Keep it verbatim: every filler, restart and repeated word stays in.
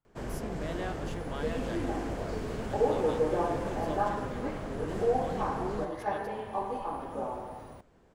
मेल्या अशें माया जाली आनी